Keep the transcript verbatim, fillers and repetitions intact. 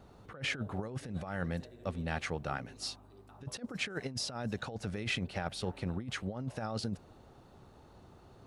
pressure growth environment of natural diamonds. The temperature inside the cultivation capsule can reach one thousand